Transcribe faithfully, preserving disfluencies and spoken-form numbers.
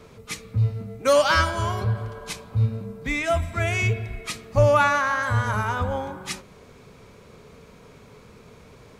No, I won't be afraid. Oh, I